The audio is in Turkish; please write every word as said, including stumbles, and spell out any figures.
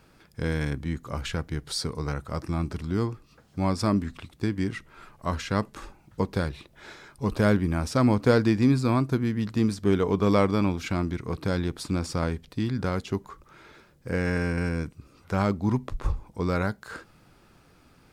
e, büyük ahşap yapısı olarak adlandırılıyor. Muazzam büyüklükte bir ahşap otel. Otel binası, ama otel dediğimiz zaman tabii bildiğimiz böyle odalardan oluşan bir otel yapısına sahip değil. Daha çok e, daha grup olarak